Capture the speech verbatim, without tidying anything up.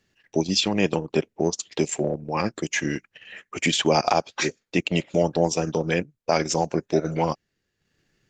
Positionné dans tel poste, il te faut au moins que tu, que tu sois apte techniquement dans un domaine. Par exemple, pour moi,